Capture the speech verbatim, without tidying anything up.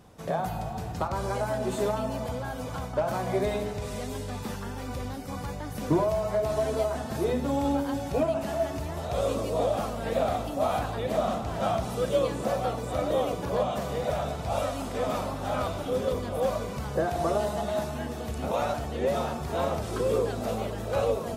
Ya, tangan kanan disilang, tangan kiri. Dua kali balik itu mulai. Dua, tiga, empat, lima, enam, tujuh, satu, satu, dua, tiga, empat, lima, enam, tujuh, dua. Ya, balas. Empat, lima, enam, tujuh, satu.